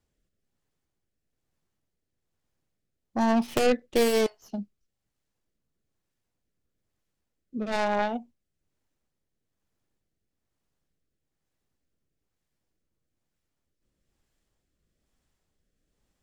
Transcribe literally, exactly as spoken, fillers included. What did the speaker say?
Com certeza. Vai.